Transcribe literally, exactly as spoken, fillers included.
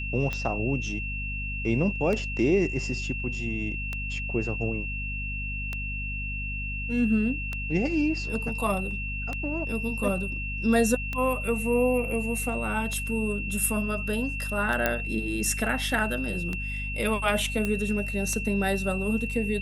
com saúde, ele não pode ter esse tipo de, de coisa ruim. Uhum. E é isso. Eu concordo. Acabou. Eu concordo. Mas eu vou, eu vou, eu vou falar, tipo, de forma bem clara e escrachada mesmo. Eu acho que a vida de uma criança tem mais valor do que a vida